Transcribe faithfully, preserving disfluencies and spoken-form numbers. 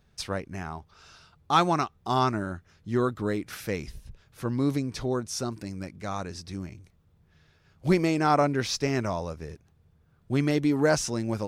right now. I want to honor your great faith for moving towards something that God is doing. We may not understand all of it. We may be wrestling with a